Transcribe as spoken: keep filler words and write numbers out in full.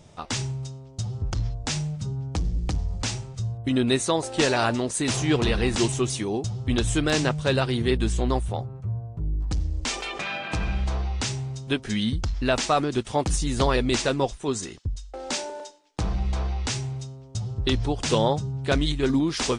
A. Une naissance qu'elle a annoncée sur les réseaux sociaux, une semaine après l'arrivée de son enfant. Depuis, la femme de trente-six ans est métamorphosée. Et pourtant, Camille Lelouch